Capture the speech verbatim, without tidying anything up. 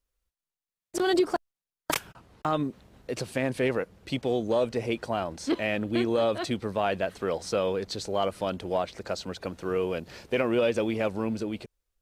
want to do clowns? Um, it's a fan favorite. People love to hate clowns, and we love to provide that thrill. So it's just a lot of fun to watch the customers come through, and they don't realize that we have rooms that we can